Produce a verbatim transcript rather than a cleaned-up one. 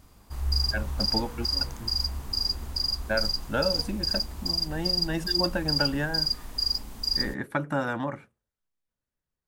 Claro, tampoco pregunta. Claro, no, sí, exacto. No, nadie, nadie se da cuenta que en realidad eh, es falta de amor.